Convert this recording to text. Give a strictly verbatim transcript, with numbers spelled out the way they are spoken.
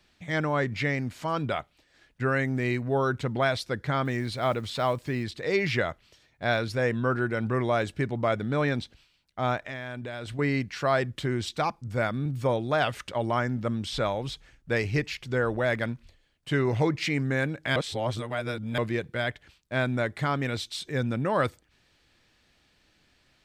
Hanoi Jane Fonda during the war to blast the commies out of Southeast Asia as they murdered and brutalized people by the millions. Uh, and as we tried to stop them, the left aligned themselves. They hitched their wagon to Ho Chi Minh and the Soviet-backed and the communists in the north.